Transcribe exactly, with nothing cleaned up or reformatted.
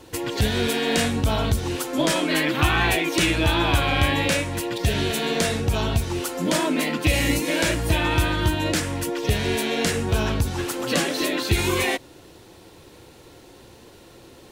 真棒，我们嗨起来！真棒，我们点个赞！真棒，这是新年。